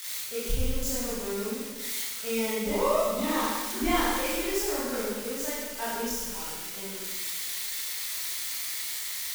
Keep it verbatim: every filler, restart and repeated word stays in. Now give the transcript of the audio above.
It came to her room, and Whoa. yeah, yeah, it was in her room. It was like at least a month, and